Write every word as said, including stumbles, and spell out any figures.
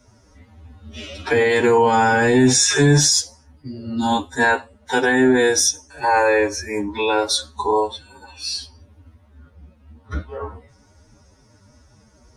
Pero a veces no te atreves a decir las cosas.